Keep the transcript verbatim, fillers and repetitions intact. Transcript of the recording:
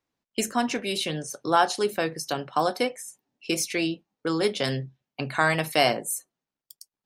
His contributions largely focused on politics, history, religion, and current affairs.